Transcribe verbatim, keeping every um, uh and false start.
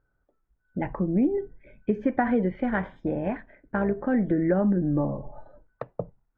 La commune est séparée de Ferrassières par le col de l'Homme Mort.